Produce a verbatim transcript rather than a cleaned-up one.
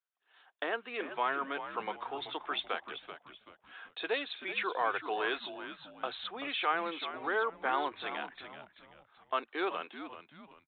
and the environment from a coastal perspective. Today's feature article is A Swedish Island's Rare Balancing Act on Öland.